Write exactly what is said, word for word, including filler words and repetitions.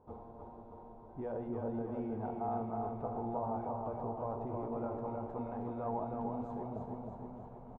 يا أيها الذين آمنوا اتقوا الله حق تقاته ولا تموتن إلا وأنتم مسلمون